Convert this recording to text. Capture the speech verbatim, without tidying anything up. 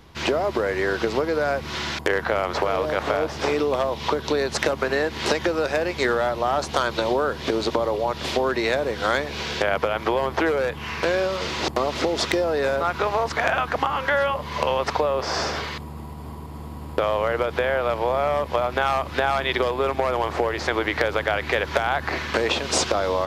job right here, because look at that. Here it comes. Wow, look how fast. Needle, how quickly it's coming in. Think of the heading you were at last time that worked. It was about a one forty heading, right? Yeah, but I'm blowing through it. Yeah, not full scale yet. Not go full scale. Come on, girl. Oh, it's close. So right about there, level out. Well, now now I need to go a little more than one forty simply because I got to get it back. Patience, Skywalker.